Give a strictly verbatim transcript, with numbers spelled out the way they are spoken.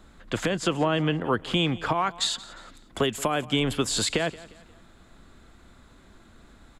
Defensive lineman Rakeem Cox played five games with Saskatchewan.